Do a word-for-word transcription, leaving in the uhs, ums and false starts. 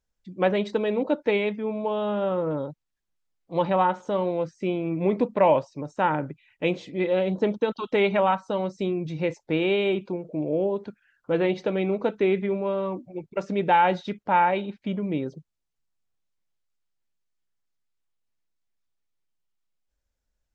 mas a gente também nunca teve uma, uma relação assim muito próxima, sabe? A gente, a gente sempre tentou ter relação assim de respeito um com o outro, mas a gente também nunca teve uma, uma proximidade de pai e filho mesmo.